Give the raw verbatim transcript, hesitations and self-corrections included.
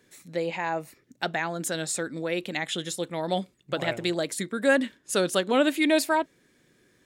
they have a balance in a certain way can actually just look normal, but wow. they have to be like super good. So it's like one of the few knows fraud.